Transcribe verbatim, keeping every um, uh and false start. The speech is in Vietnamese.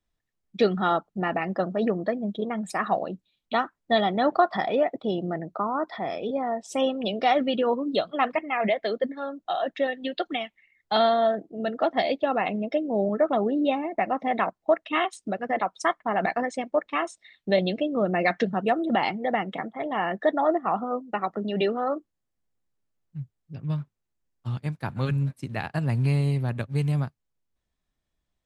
trường hợp mà bạn cần phải dùng tới những kỹ năng xã hội. Đó, nên là nếu có thể á, thì mình có thể, a, xem những cái video hướng dẫn làm cách nào để tự tin hơn ở trên YouTube nè. Ờ, mình có thể cho bạn những cái nguồn rất là quý giá, bạn có thể đọc podcast, bạn có thể đọc sách hoặc là bạn có thể xem podcast về những cái người mà gặp trường hợp giống như bạn để bạn cảm thấy là kết nối với họ hơn và học được nhiều điều hơn. Ừm, dạ vâng. Ờ, em cảm ơn chị đã lắng nghe và động viên em ạ.